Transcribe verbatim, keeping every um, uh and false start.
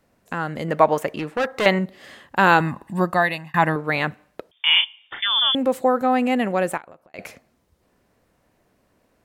um, in the bubbles that you've worked in um, regarding how to ramp before going in, and what does that look like?